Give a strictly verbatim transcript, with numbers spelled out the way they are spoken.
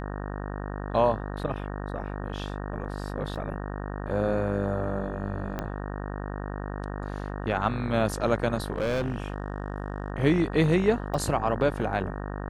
اه صح صح، ماشي خلاص خش عليا. آه... يا عم اسألك انا سؤال. هي ايه هي اسرع عربية في العالم؟